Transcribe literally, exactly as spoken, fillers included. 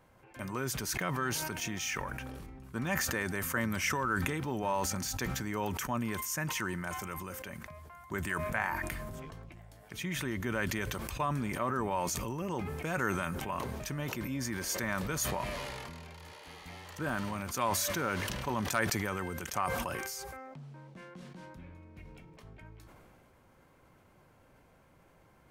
and Liz discovers that she's short. The next day, they frame the shorter gable walls and stick to the old twentieth century method of lifting, with your back. It's usually a good idea to plumb the outer walls a little better than plumb to make it easy to stand this wall. Then, when it's all stood, pull them tight together with the top plates.